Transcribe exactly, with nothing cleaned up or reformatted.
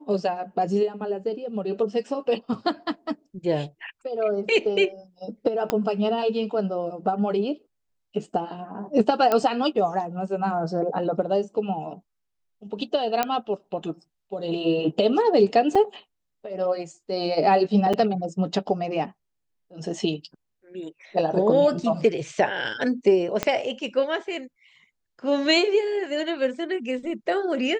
O sea, así se llama la serie, Morir por sexo, pero Ya. pero, este, pero acompañar a alguien cuando va a morir está está padre. O sea, no lloras, no hace nada, o sea, a la verdad es como un poquito de drama por por por el tema del cáncer, pero, este, al final también es mucha comedia. Entonces sí, Mi te la oh, qué recomiendo. interesante. O sea, es que cómo hacen comedia de una persona que se está muriendo.